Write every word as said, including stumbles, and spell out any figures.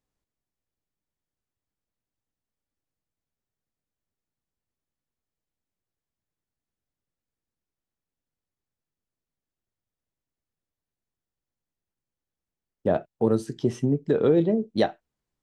Ya orası kesinlikle öyle. Ya